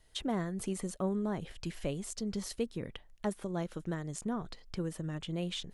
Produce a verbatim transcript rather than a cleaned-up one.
Each man sees his own life defaced and disfigured, as the life of man is not to his imagination.